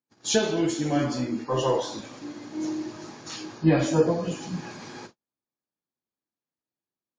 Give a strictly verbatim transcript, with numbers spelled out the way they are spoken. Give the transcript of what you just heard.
Сейчас будем снимать деньги, пожалуйста. Я сюда положу.